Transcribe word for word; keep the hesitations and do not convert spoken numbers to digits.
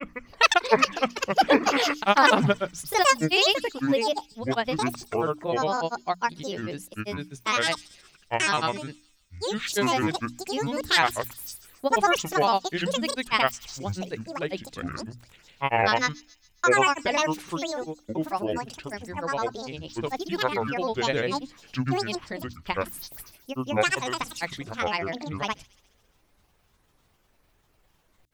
um, so basically, what historical argues is that um, you should do tasks. Well, first of all, choosing the tasks one that you like to do. Um, are better for you overall in terms of your well-being. So if you have your well-being doing certain tasks, your tasks actually higher in like